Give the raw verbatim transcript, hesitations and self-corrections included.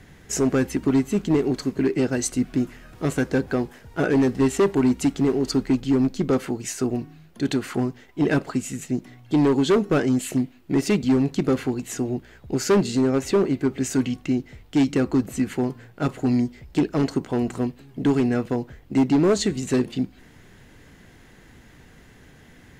Son parti politique n'est autre que le R H D P, en s'attaquant à un adversaire politique qui n'est autre que Guillaume Kiba-Fourissoro. Toutefois, il a précisé qu'il ne rejoint pas ainsi M. Guillaume Kiba-Fourissoro au sein de Génération et Peuple Solidaire. Keïta Côte d'Ivoire a promis qu'il entreprendra dorénavant des démarches vis-à-vis